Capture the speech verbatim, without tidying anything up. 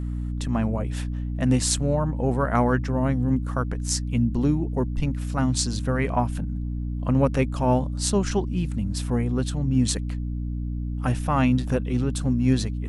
to my wife, and they swarm over our drawing-room carpets in blue or pink flounces very often, on what they call social evenings for a little music. I find that a little music